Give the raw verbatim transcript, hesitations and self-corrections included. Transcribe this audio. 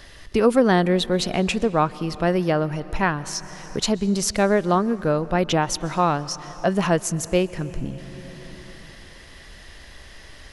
The overlanders were to enter the Rockies by the Yellowhead Pass, which had been discovered long ago by Jasper Hawes of the Hudson's Bay Company.